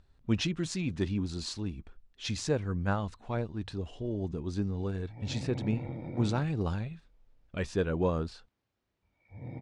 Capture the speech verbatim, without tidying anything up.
When she perceived that he was asleep, she set her mouth quietly to the hole that was in the lid, and she said to me, "Was I alive?" I said I was.